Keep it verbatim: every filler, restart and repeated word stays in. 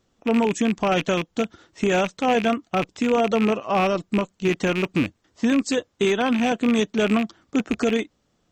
saklamak üçin paýtagtda siyasat aýdan aktiv adamlar aratmak ýeterlikmi? Siziňçe Iran häkimetleriniň bu pikiri